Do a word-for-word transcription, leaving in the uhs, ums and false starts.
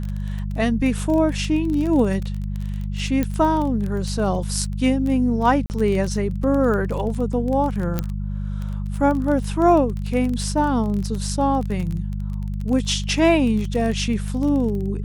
and before she knew it, she found herself skimming lightly as a bird over the water. From her throat came sounds of sobbing, which changed as she flew